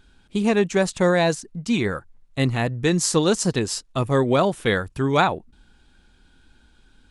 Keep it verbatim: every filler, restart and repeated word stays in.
He had addressed her as dear and had been solicitous of her welfare throughout.